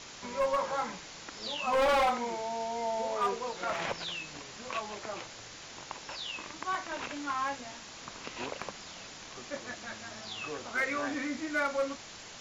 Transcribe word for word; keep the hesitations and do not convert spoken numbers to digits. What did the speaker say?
You're welcome. You are welcome. You are welcome. You are welcome. Good. Okay, you